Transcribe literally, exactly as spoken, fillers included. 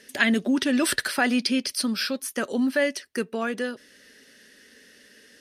Eine gute Luftqualität zum Schutz der Umwelt, Gebäude